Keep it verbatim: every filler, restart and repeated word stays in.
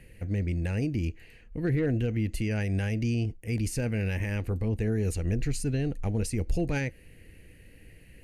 maybe ninety. Over here in W T I, ninety, eighty-seven and a half are both areas I'm interested in. I want to see a pullback